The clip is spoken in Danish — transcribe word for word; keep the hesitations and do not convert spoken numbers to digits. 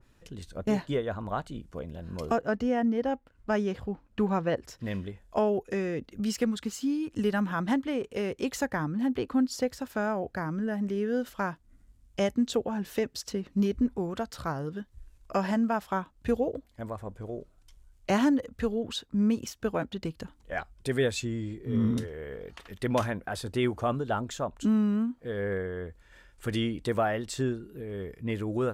Og det ja. giver jeg ham ret i på en eller anden måde. Og, og det er netop Vallejo, du har valgt. Nemlig. Og øh, vi skal måske sige lidt om ham. Han blev øh, ikke så gammel. Han blev kun seksogfyrre år gammel, og han levede fra atten tooghalvfems til nitten otteogtredive. Og han var fra Peru. Han var fra Peru. Er han Perus mest berømte digter? Ja, det vil jeg sige. Mm. Øh, det må han. Altså, det er jo kommet langsomt. Mm. Øh, fordi det var altid øh, Neruda,